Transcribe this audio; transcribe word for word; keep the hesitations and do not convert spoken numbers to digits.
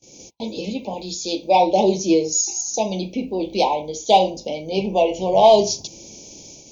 And everybody said, well, those years, so many people would be in the Stones, man. And everybody thought, oh, it's